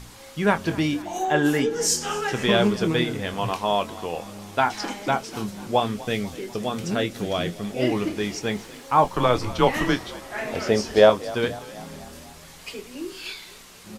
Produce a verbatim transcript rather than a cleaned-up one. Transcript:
You have to be elite to be able to beat him on a hardcore. That's that's the one thing, the one takeaway from all of these things. Alcaraz and Djokovic, they seem to be able to do it.